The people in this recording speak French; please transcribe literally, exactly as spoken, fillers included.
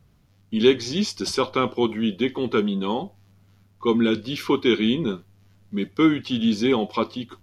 Il existe certains produits décontaminants, comme la diphotérine, mais peu utilisés en pratique